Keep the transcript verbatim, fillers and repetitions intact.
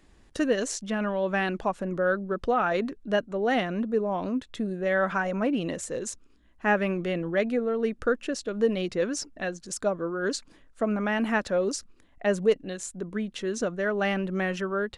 To this, General Van Poffenburgh replied that the land belonged to their High Mightinesses, having been regularly purchased of the natives, as discoverers, from the Manhattoes, as witness the breaches of their land measurer